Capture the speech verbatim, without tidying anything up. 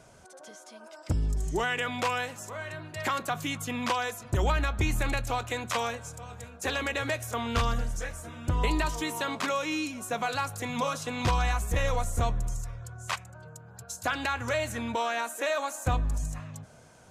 Where them boys? Counterfeiting boys. You wanna be them that talking toys. Tell them they make some noise. Industry's employees, everlasting motion boy. I say what's up. Standard raising boy. I say what's up.